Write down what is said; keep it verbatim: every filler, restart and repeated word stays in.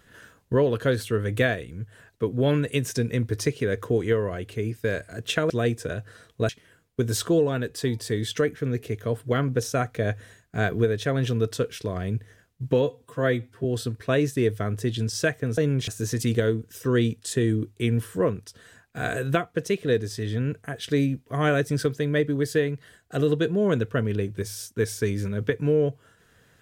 roller coaster of a game. But one incident in particular caught your eye, Keith. Uh, a challenge later, with the scoreline at two two, straight from the kickoff, Wan-Bissaka uh, with a challenge on the touchline, but Craig Pawson plays the advantage, and seconds Leicester City go three two in front. Uh, that particular decision actually highlighting something maybe we're seeing a little bit more in the Premier League this this season, a bit more